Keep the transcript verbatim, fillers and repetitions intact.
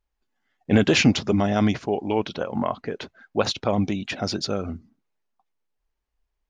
In addition to the Miami-Fort Lauderdale market, West Palm Beach has its own.